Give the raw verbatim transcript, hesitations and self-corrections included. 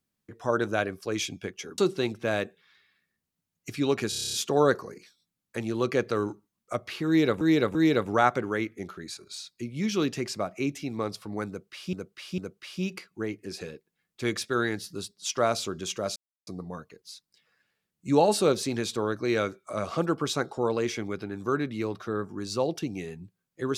part of that inflation picture. I also think that if you look historically and you look at the a period of period of period of rapid rate increases, it usually takes about eighteen months from when the peak the peak the peak rate is hit to experience the stress or distress in the markets. You also have seen historically a one hundred percent correlation with an inverted yield curve resulting in a